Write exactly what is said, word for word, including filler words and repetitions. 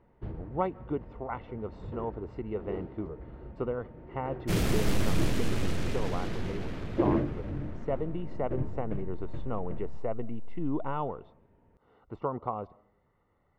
right good thrashing of snow for the city of Vancouver. So there had to have been some kilowatt when they were stocked with seventy-seven centimeters of snow in just seventy-two hours. The storm caused